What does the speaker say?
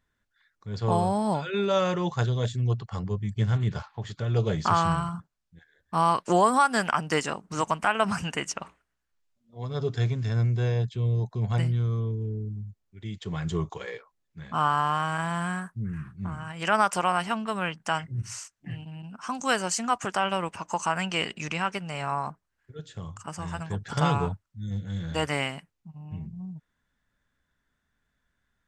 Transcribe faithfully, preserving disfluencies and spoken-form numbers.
그래서 어, 달러로 가져가시는 것도 방법이긴 합니다. 혹시 달러가 있으시면. 아, 네. 아, 원화는 안 되죠. 무조건 달러만 되죠. 원화도 되긴 되는데 조금 네. 환율이 좀 안 좋을 거예요. 네. 아, 음, 음. 아, 이러나 저러나 현금을 일단, 음, 한국에서 싱가포르 달러로 바꿔가는 게 유리하겠네요. 그렇죠. 가서 네, 하는 그냥 편하고. 것보다. 네, 네, 네. 네네. 음. 음.